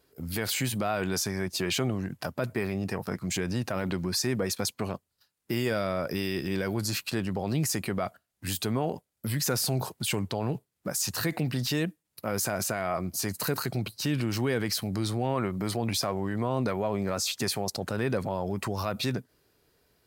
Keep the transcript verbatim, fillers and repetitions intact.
versus bah, la sex activation où t'as pas de pérennité. En fait, comme tu l'as dit, t'arrêtes de bosser, bah, il se passe plus rien. Et, euh, et, et la grosse difficulté du branding, c'est que bah, justement, vu que ça s'ancre sur le temps long, bah, c'est très compliqué. Euh, ça, ça, c'est très très compliqué de jouer avec son besoin, le besoin du cerveau humain, d'avoir une gratification instantanée, d'avoir un retour rapide.